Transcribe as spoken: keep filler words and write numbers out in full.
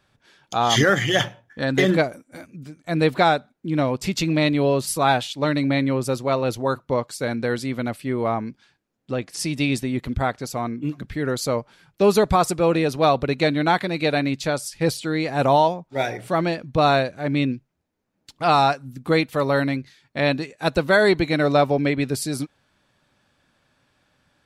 Um, sure, yeah. And they've and, got, and they've got, you know, teaching manuals slash learning manuals as well as workbooks. And there's even a few um, like C Ds that you can practice on mm-hmm. computer. So those are a possibility as well. But again, you're not going to get any chess history at all right. from it. But I mean, uh, great for learning. And at the very beginner level, maybe this isn't